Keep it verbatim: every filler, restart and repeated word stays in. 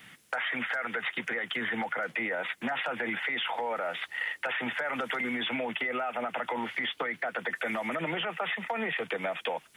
τα συμφέροντα της Κυπριακής Δημοκρατίας, μιας αδελφής χώρας, τα συμφέροντα του ελληνισμού και η Ελλάδα να παρακολουθεί στοικά τα τεκτενόμενα, νομίζω ότι θα συμφωνήσετε με αυτό.